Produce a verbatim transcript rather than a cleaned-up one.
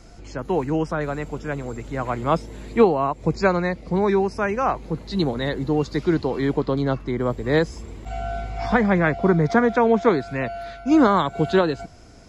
汽車と要塞がね、こちらにも出来上がります。要は、こちらのね、この要塞がこっちにもね、移動してくるということになっているわけです。はいはいはい、これめちゃめちゃ面白いですね。今、こちらです。